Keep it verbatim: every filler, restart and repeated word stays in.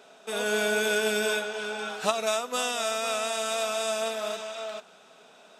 হারামাত